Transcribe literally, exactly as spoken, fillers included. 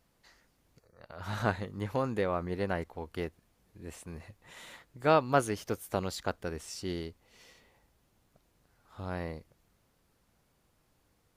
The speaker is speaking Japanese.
はい、日本では見れない光景ですね。が、まず一つ楽しかったですし、はい。